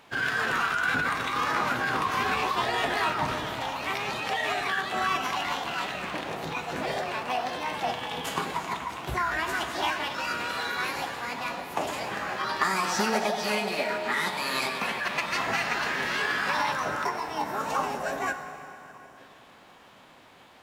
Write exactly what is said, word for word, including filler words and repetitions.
She was a junior, my bad.